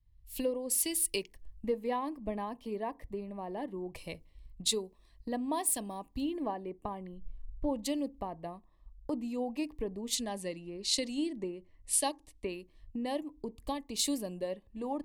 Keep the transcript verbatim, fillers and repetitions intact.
ਫਲੋਰੋਸਿਸ ਇੱਕ ਦਿਵਯਾਂਗ ਬਣਾ ਕੇ ਰੱਖ ਦੇਣ ਵਾਲਾ ਰੋਗ ਹੈ ਜੋ ਲੰਮਾ ਸਮਾਂ ਪੀਣ ਵਾਲੇ ਪਾਣੀ, ਭੋਜਨ ਉਤਪਾਦਾਂ, ਉਦਯੋਗਿਕ ਪ੍ਰਦੂਸ਼ਣਾਂ ਜ਼ਰੀਏ ਸਰੀਰ ਦੇ ਸਖ਼ਤ ਤੇ ਨਰਮ ਊਤਕਾਂ ਟਿਸ਼ੂਜ਼ ਅੰਦਰ ਲੋੜ